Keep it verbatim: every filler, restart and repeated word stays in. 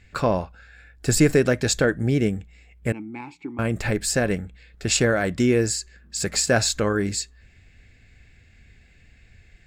call to see if they'd like to start meeting in a mastermind type setting to share ideas, success stories,